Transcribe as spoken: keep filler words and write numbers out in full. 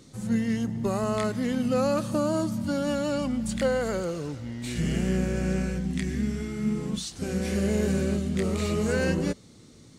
Everybody loves them. Tell me, can you stand up?